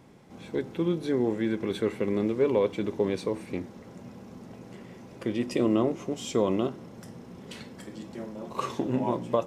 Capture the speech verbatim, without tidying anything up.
Foi tudo desenvolvido pelo senhor Fernando Belotti do começo ao fim. Acreditem ou não, funciona. Acreditem ou não, com uma